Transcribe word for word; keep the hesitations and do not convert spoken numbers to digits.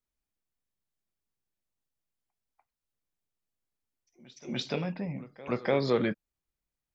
Mas também tem, por acaso, olha,